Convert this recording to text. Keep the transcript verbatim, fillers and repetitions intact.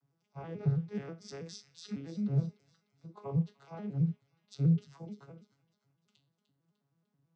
Einer der sechs Zylinder bekommt keinen Zündfunken.